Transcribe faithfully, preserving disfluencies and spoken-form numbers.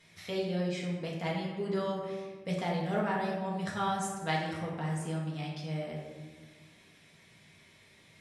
خیلی هایشون بهترین بود و بهترین ها رو برای ما میخواست، ولی خب بعضی ها میگن که